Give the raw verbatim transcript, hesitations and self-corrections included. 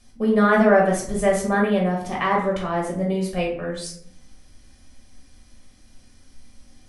We neither of us possess money enough to advertise in the newspapers.